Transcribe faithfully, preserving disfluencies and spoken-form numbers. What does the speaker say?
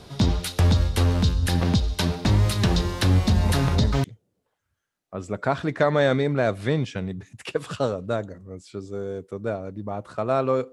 אז לקח לי כמה ימים להבין שאני בהתקף חרדה גם, אז שזה, אתה יודע, אני בהתחלה לא...